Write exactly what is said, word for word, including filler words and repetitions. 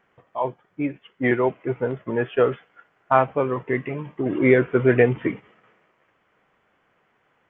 Southeast Europe Defence Ministers have a rotating two-year presidency.